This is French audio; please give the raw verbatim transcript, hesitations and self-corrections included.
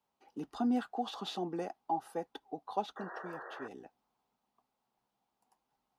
Les premières courses ressemblaient en fait au cross-country actuel.